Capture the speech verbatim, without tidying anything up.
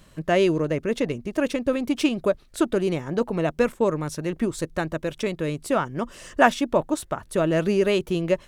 euro dai precedenti trecentoventicinque, sottolineando come la performance del più settanta per cento a inizio anno lasci poco spazio al re-rating,